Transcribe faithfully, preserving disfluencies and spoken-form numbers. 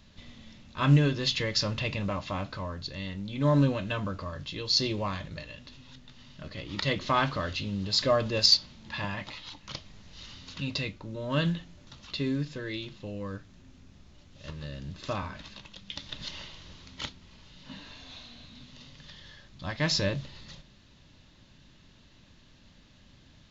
I'm new at this trick, so I'm taking about five cards, and you normally want number cards. You'll see why in a minute. Okay, you take five cards. You can discard this pack. You take one, two, three, four, and then five. Like I said,